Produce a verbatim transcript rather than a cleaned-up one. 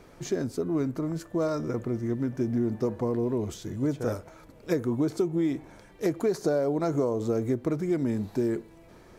Senza lui entra in squadra praticamente diventa Paolo Rossi. Questa, certo. Ecco, questo qui, e questa è una cosa che praticamente